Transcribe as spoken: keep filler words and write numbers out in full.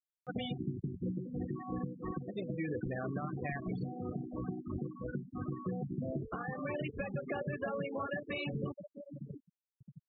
Let me, I think do this now, I'm not happy. I'm really special because there's only one of me.